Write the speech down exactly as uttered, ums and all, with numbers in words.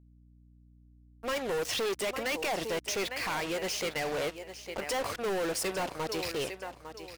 Mae modd rhedeg neu gerdded trwy'r cae yn y lle newydd, ond dewch nôl os yw'n ormod i chi.